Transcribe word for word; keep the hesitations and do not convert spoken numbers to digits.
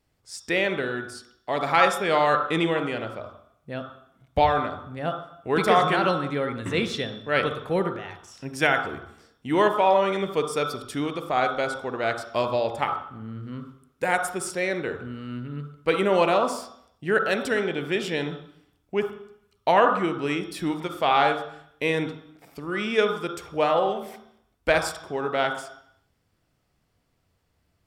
standards are the highest they are anywhere in the N F L. Yep. Bar none. Yep. We're because talking not only the organization, right. but the quarterbacks. Exactly. You are following in the footsteps of two of the five best quarterbacks of all time. Mm-hmm. That's the standard. Mm-hmm. But you know what else? You're entering a division with arguably two of the five and three of the twelve best quarterbacks